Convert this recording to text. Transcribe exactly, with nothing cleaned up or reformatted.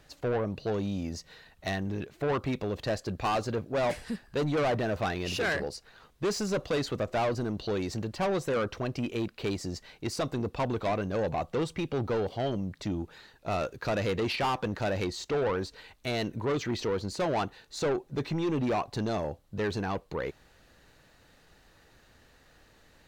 four employees and four people have tested positive, well, then you're identifying individuals. Sure. This is a place with a thousand employees, and to tell us there are twenty-eight cases is something the public ought to know about. Those people go home to uh, Cudahy. They shop in Cudahy stores and grocery stores and so on. So the community ought to know there's an outbreak.